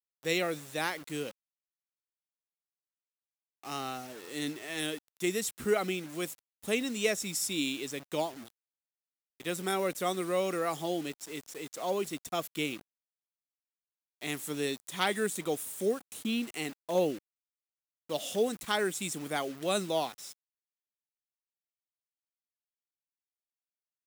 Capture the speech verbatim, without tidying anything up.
They are that good. Uh, and and they just prove. I mean, with playing in the S E C is a gauntlet. It doesn't matter whether it's on the road or at home. It's it's it's always a tough game. And for the Tigers to go fourteen and oh the whole entire season without one loss.